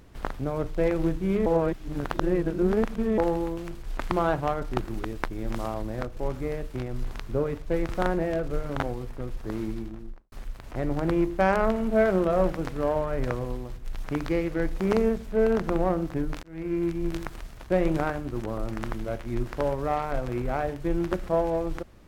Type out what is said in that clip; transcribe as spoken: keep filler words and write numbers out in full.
nor stay with you in the day that is old. My heart is with him, I'll never forget him, though his face I never more shall see. And when he found her love was royal, he gave her kisses, one, two, three, saying, I'm the one that you call Riley, I've been the cause